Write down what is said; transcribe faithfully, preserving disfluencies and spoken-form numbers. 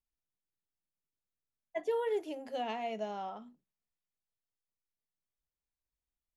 它就是挺可爱的。